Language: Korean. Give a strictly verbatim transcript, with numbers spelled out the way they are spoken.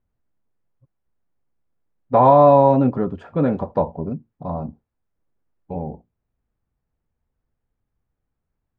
나는 그래도 최근엔 갔다 왔거든. 아, 어,